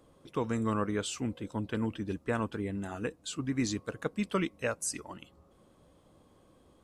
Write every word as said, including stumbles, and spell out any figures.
Vengono riassunti i contenuti del piano triennale suddivisi per capitoli e azioni.